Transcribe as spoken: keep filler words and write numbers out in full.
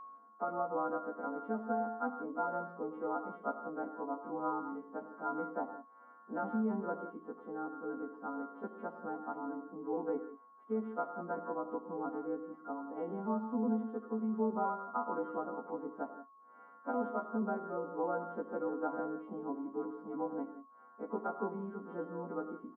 Padla vláda Petra Nečase a tím pádem skončila i Schwarzenbergova druhá ministerská mise. Na říjen dva tisíce třináct byly vypsány předčasné parlamentní volby. V těch Schwarzenbergova TOP nula devět získala méně hlasů než v předchozích volbách a odešla do opozice. Karl Schwarzenberg byl zvolen předsedou zahraničního výboru sněmovny. Jako takový v březnu dva tisíce